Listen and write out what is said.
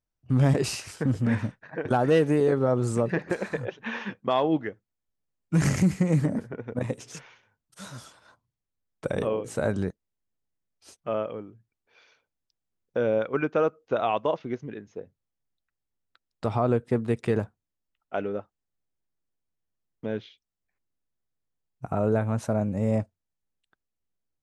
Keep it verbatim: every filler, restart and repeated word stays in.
ماشي. العادية دي ايه بقى بالظبط؟ معوجة. ماشي. طيب أقول اسألني. أقول آه، قول لي ثلاث أعضاء في جسم الإنسان. طحال، الكبد، الكلى. قالوا ده. اقول لك مثلا ايه؟